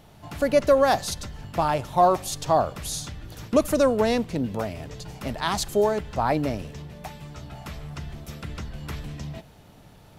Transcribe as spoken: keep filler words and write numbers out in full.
Forget the Rest by Harps Tarps. Look for the Ramkin brand and ask for it by name.